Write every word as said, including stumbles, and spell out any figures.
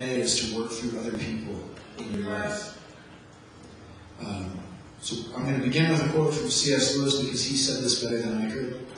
is to work through other people in your life. Um, so I'm going to begin with a quote from C S Lewis because he said this better than I could.